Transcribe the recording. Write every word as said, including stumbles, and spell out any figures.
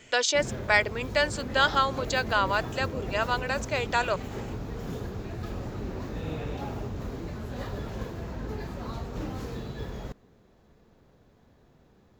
तशेंच बॅडमिंटन सुद्दां हांव म्हज्या गांवांतल्या भुरग्यां वांगडाच खेळटालों.